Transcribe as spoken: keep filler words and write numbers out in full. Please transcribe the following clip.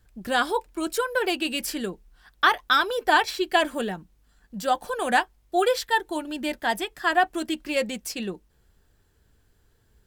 গ্রাহক প্রচণ্ড রেগে গেছিল আর আমি তার শিকার হলাম যখন ওরা পরিষ্কার কর্মীদের কাজে খারাপ প্রতিক্রিয়া দিচ্ছিল।